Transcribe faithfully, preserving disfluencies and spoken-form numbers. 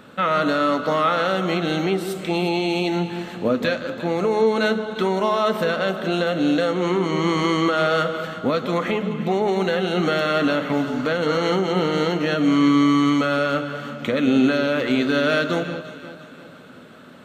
على طعام المسكين وتأكلون التراث أكلا لما وتحبون المال حبا جما كلا إذا دكت